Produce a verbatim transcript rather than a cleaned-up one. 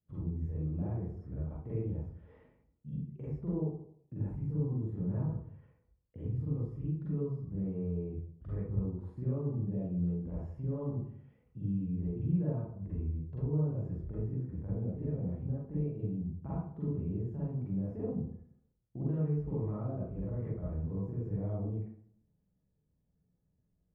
pluricelulares, las bacterias. Y esto las hizo evolucionar e hizo los ciclos de reproducción, de alimentación y de vida de todas las especies que están en la Tierra. Imagínate el impacto de esa inclinación. Una vez formada la Tierra, que para entonces era única,